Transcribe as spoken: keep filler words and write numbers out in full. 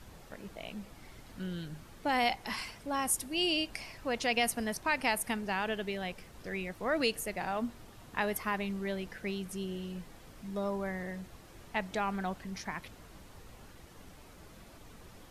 or anything. Mm. But last week, which I guess when this podcast comes out, it'll be like three or four weeks ago, I was having really crazy lower abdominal contractions.